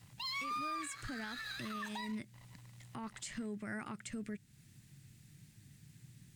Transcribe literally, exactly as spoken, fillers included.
It was put up in October, October